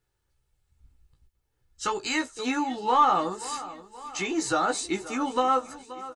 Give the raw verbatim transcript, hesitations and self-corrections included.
So if you love Jesus, if you love